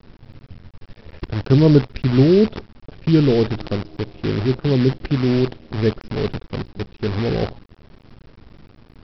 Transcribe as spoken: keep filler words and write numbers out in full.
Dann können wir mit Pilot vier Leute transportieren. Hier können wir mit Pilot sechs Leute transportieren. Haben wir auch